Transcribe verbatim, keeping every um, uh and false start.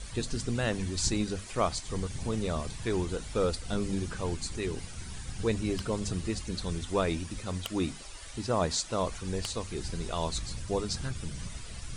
just as the man who receives a thrust from a poignard feels at first only the cold steel. When he has gone some distance on his way, he becomes weak. His eyes start from their sockets and he asks, what has happened?